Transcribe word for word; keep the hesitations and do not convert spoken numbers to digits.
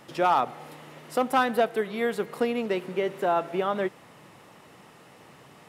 job. Sometimes after years of cleaning, they can get uh, beyond their